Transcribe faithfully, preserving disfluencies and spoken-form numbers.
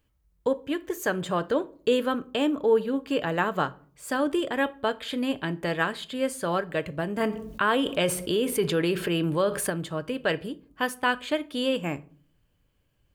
उपयुक्त समझौतों एवं एम ओ यू के अलावा सऊदी अरब पक्ष ने अंतर्राष्ट्रीय सौर गठबंधन आई एस ए से जुड़े फ़्रेमवर्क समझौते पर भी हस्ताक्षर किए हैं।